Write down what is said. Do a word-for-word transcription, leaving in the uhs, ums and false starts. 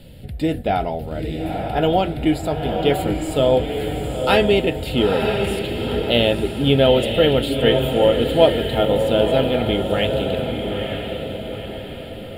did that already, and I wanted to do something different, so I made a tier list. And, you know, it's pretty much straightforward. It's what the title says. I'm going to be ranking it.